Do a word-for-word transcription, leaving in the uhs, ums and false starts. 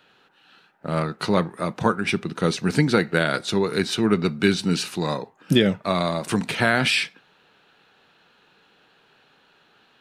uh, collab- uh, partnership with the customer, things like that. So it's sort of the business flow. Yeah. Uh, from cash